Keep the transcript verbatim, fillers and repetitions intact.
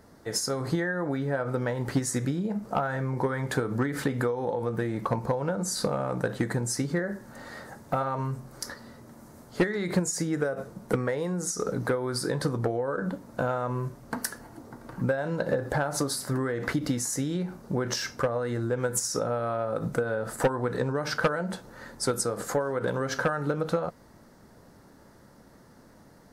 So here we have the main P C B. I'm going to briefly go over the components uh, that you can see here. Um, here you can see that the mains goes into the board, um, then it passes through a P T C, which probably limits uh, the forward inrush current. So it's a forward inrush current limiter.